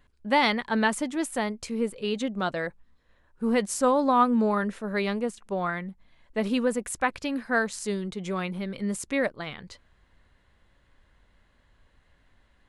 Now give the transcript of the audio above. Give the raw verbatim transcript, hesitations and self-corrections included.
Then a message was sent to his aged mother, who had so long mourned for her youngest born, that he was expecting her soon to join him in the spirit land.